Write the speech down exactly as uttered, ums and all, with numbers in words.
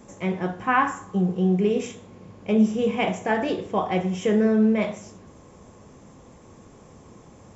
and a pass in English, and he had studied for additional maths